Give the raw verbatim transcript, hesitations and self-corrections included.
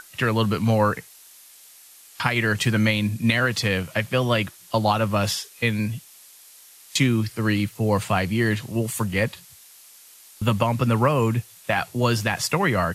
a little bit more tighter to the main narrative, I feel like a lot of us in two, three, four, five years will forget the bump in the road that was that story arc.